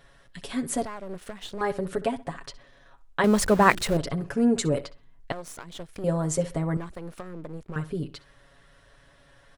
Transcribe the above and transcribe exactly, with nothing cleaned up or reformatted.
I can't set out on a fresh life and forget that. I must go back to it and cling to it, else I shall feel as if there were nothing firm beneath my feet.